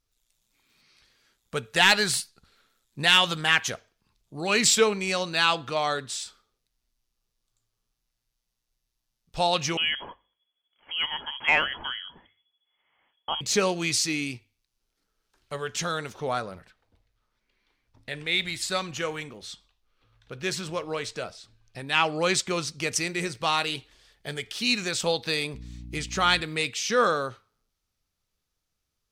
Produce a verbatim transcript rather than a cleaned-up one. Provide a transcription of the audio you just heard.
But that is now the matchup. Royce O'Neal now guards Paul George until we see a return of Kawhi Leonard. And maybe some Joe Ingles. But this is what Royce does. And now Royce goes gets into his body. And the key to this whole thing is trying to make sure